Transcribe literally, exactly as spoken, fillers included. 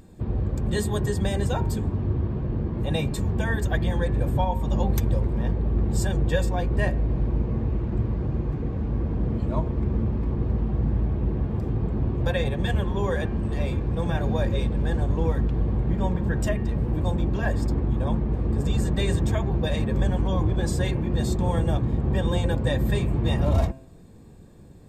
This is what this man is up to. And they two-thirds are getting ready to fall for the okie doke, man. Simple, just like that. You know? But hey, the men of the Lord, hey, no matter what, hey, the men of the Lord, we're going to be protected. We're going to be blessed, you know? Because these are days of trouble. But hey, the men of the Lord, we've been saved. We've been storing up. We've been laying up that faith. We've been uh,